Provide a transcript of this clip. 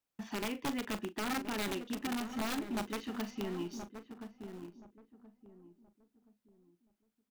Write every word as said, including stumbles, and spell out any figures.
Lazarete de capitán para el equipo nacional en tres ocasiones.